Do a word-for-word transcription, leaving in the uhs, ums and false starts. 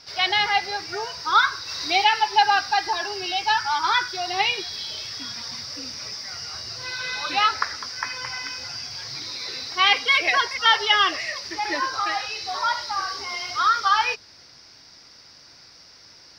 Can I have your broom? हाँ, मेरा मतलब आपका झाड़ू मिलेगा? हाँ हाँ, क्यों नहीं? हो गया? हैशटैग स्वच्छता अभियान। भाई बहुत काम है। हाँ भाई।